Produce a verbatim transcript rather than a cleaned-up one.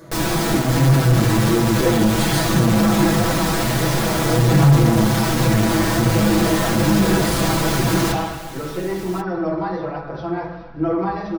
Los seres humanos normales o las personas normales